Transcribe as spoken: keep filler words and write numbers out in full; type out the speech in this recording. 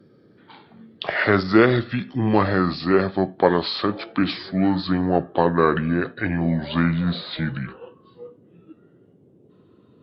Reserve uma reserva para sete pessoas em uma padaria em Osage City.